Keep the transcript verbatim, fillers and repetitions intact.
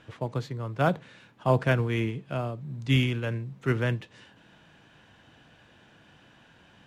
focusing on that. How can we uh, deal and prevent